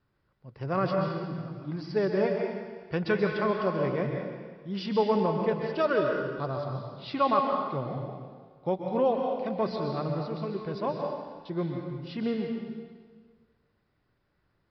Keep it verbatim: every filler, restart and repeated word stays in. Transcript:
뭐 대단하신 일 세대 벤처기업 창업자들에게 이십억 원 넘게 투자를 받아서 실험학교 거꾸로 캠퍼스라는 것을 설립해서 지금 시민